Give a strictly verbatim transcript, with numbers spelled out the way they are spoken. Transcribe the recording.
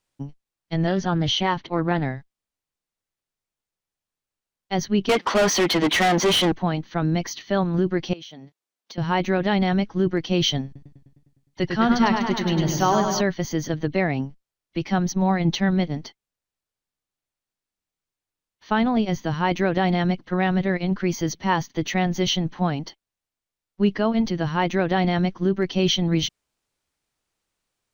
and those on the shaft or runner. As we get closer to the transition point from mixed film lubrication to hydrodynamic lubrication, the, the contact, contact between the solid surfaces of the bearing becomes more intermittent. Finally, as the hydrodynamic parameter increases past the transition point, we go into the hydrodynamic lubrication regime.